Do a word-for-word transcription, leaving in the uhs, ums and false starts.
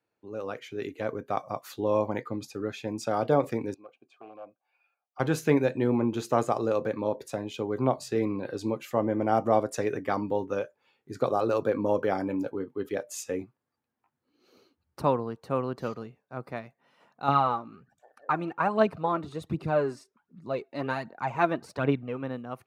little extra that you get with that, that flow when it comes to rushing. So I don't think there's much between them. I just think that Newman just has that little bit more potential. We've not seen as much from him, and I'd rather take the gamble that he's got that little bit more behind him that we've, we've yet to see. Totally, totally, totally. Okay. Um, I mean, I like Mond just because, like, and I I haven't studied Newman enough